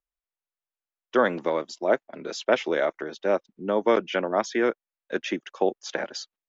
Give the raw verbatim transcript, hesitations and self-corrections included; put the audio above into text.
During Voev's life, and especially after his death, Nova Generacia achieved cult status.